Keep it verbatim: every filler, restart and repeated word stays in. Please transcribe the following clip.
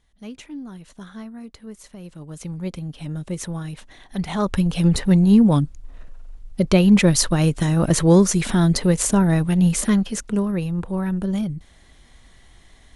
Later in life, the high road to his favour was in ridding him of his wife and helping him to a new one. A dangerous way, though, as Wolsey found to his sorrow when he sank his glory in poor Anne Boleyn.